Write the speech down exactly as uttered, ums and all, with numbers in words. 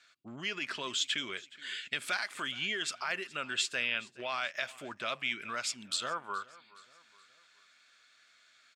really close to it. In fact, for years, I didn't understand why F four W and Wrestling Observer